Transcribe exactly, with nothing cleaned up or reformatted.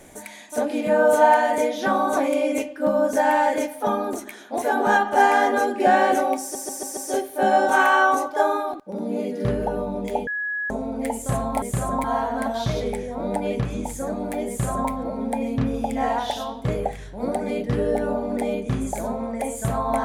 Tant qu'il y aura des gens et des causes à défendre, on fermera pas nos gueules, on se fera entendre. On est deux, on est on est cent, on est cent à marcher, on est dix, on est cent, on est mille à chanter. On est deux, on est dix, on est cent.